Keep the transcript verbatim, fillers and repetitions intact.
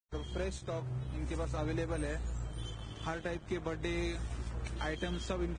Fresh stock इनके पास available है। हर type के बर्थडे आइटम सब